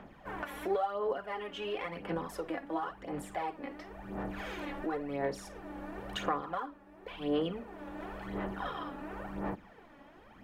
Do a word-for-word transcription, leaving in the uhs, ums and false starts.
a flow of energy, and it can also get blocked and stagnant. When there's trauma, pain, um,